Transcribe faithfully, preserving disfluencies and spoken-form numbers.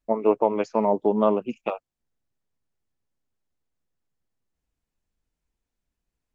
on dört, on beş, on altı onlarla hiç